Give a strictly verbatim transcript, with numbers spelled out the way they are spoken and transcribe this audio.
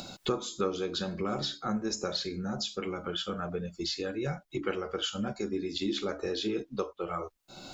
Tots dos exemplars han d'estar signats per la persona beneficiària i per la persona que dirigeix la tesi doctoral.